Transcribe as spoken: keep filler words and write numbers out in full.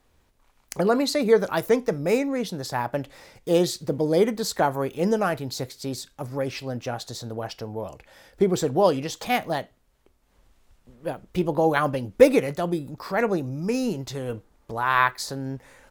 And let me say here that I think the main reason this happened is the belated discovery in the nineteen sixties of racial injustice in the Western world. People said, well, you just can't let uh, people go around being bigoted. They'll be incredibly mean to blacks and